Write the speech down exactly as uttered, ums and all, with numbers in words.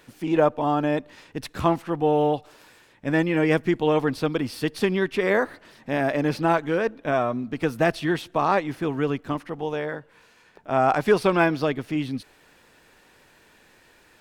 feet up on it, it's comfortable. And then, you know, you have people over and somebody sits in your chair, uh, and it's not good um, because that's your spot. You feel really comfortable there. Uh, I feel sometimes like Ephesians